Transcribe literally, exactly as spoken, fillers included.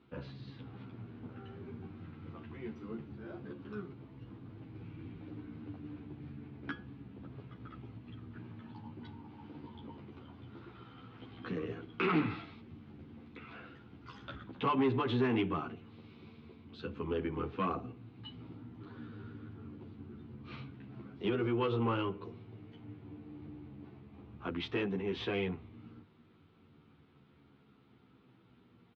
Yes. Talk me into it. Yeah, it too. Okay. Taught me as much as anybody, except for maybe my father. Even if he wasn't my uncle, I'd be standing here saying,